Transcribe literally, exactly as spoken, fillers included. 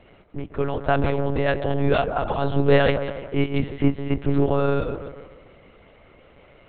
Mais Koh-Lanta, mais on est attendu à, à bras ouverts et, et, et c'est toujours... Euh,